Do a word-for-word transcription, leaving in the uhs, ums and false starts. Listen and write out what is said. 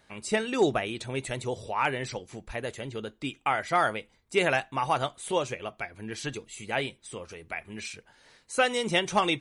两千六百亿，成为全球华人首富，排在全球的第二十二位。接下来马化腾缩水了 百分之十九， 许家印缩水 百分之十。三年前创立